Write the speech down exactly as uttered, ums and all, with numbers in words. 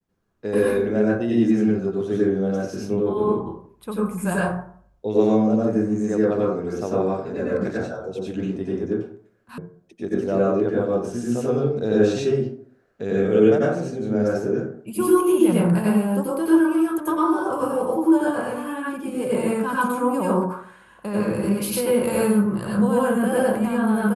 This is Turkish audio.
Ee, üniversiteyi İzmir'de, Doğu Üniversitesi'nde okudum. Oo, çok güzel. O zamanlar dediğiniz yapardım böyle sabah eve birkaç arkadaş birlikte gidip bisiklet kiralayıp yapardık. Siz sanırım e, şey e, öğretmen misiniz üniversitede? Yok değilim. Eee, doktoramı yaptım ama e, okulda herhangi bir e, kadrom yok. Eee işte e, bu arada bir yandan